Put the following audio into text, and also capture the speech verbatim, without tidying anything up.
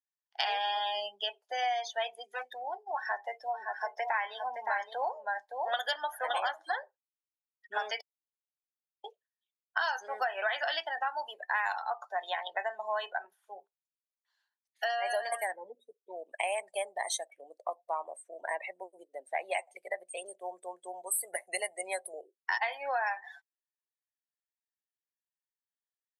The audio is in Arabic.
آه جبت شويه زيت زيتون وحطيتهم حطيت عليهم توم من غير ما افرمه اصلا. حطيت اه صغير، وعايزه اقول لك ان طعمه بيبقى اكتر يعني بدل ما هو يبقى مفروم. عايزه اقول لك انا بموت في الثوم ايا كان بقى شكله متقطع مفروم، انا بحبه جدا. في اي اكل كده بتلاقيني توم توم توم بصي مبهدله الدنيا توم. ايوه